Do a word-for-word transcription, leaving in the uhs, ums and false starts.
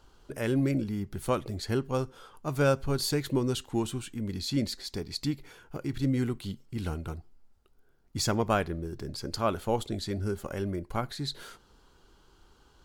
almindelige befolkningshelbred og været på et seks måneders kursus i medicinsk statistik og epidemiologi i London. I samarbejde med den centrale forskningsenhed for almen praksis